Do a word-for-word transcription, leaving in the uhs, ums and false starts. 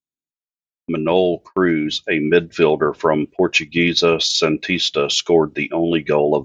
Manuel Cruz, a midfielder from Portuguesa Santista, scored the only goal of